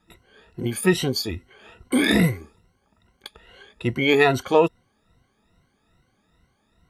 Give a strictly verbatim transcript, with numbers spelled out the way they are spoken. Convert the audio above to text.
and efficiency. Keeping your hands close.